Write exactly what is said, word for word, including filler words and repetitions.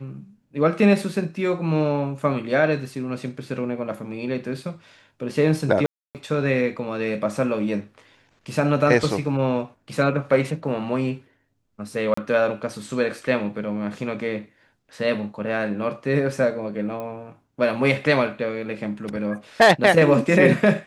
Igual tiene su sentido como familiar, es decir, uno siempre se reúne con la familia y todo eso, pero sí hay un sentido Claro, mucho de como de pasarlo bien. Quizás no tanto así eso. como, quizás en otros países como muy, no sé, igual te voy a dar un caso súper extremo, pero me imagino que, no sé, pues Corea del Norte, o sea, como que no, bueno, muy extremo el, creo que el ejemplo, pero no sé, pues tienen, Sí,